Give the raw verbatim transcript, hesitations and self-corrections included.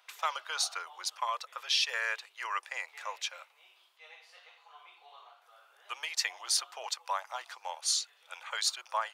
Famagusta was part of a shared European culture. The meeting was supported by ICOMOS and hosted by